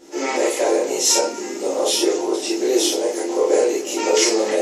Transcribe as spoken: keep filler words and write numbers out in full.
Neka ne, nisam donosio kući, bili su nekako veliki, možda me